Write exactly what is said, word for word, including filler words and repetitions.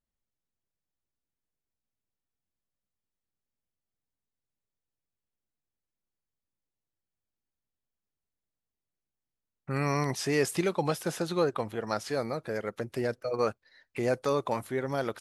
Mm, sí, estilo como este sesgo de confirmación, ¿no? Que de repente ya todo, que ya todo confirma lo que